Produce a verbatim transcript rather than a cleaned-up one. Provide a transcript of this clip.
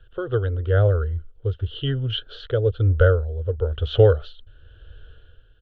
Further in the gallery was the huge skeleton barrel of a Brontosaurus.